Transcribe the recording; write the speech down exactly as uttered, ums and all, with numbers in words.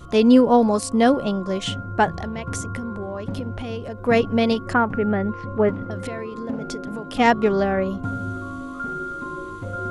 They knew almost no English, but a Mexican boy can pay a great many compliments with a very limited vocabulary.